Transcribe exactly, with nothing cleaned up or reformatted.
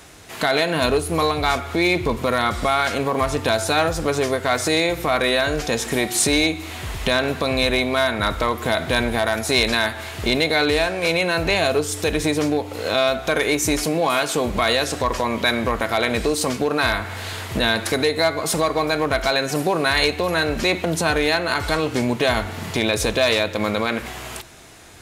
Kalian harus melengkapi beberapa informasi dasar, spesifikasi, varian, deskripsi, dan pengiriman atau dan garansi. Nah, ini kalian ini nanti harus terisi semua, terisi semua supaya skor konten produk kalian itu sempurna. Nah, ketika skor konten produk kalian sempurna, itu nanti pencarian akan lebih mudah di Lazada ya, teman-teman.